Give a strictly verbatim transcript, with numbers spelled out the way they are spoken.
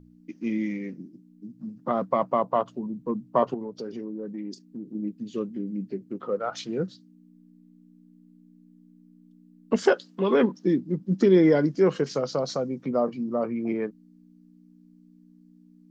et pas pas pas pas trop pas trop longtemps j'ai regardé un épisode de huit de Kardashians. En fait, moi-même, télé-réalité, en fait, ça, ça, ça décrit la vie, la vie réelle.